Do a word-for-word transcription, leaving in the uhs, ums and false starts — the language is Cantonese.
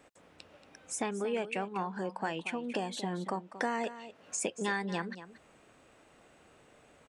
細妹約左我去葵涌嘅上角街食晏飲